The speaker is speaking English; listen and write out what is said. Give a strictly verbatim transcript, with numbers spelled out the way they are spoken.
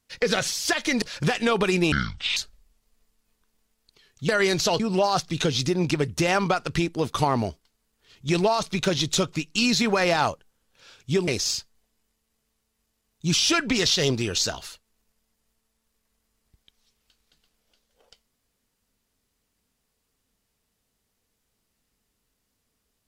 is a second that nobody needs. Very insulting. You lost because you didn't give a damn about the people of Carmel. You lost because you took the easy way out. You lost. You should be ashamed of yourself.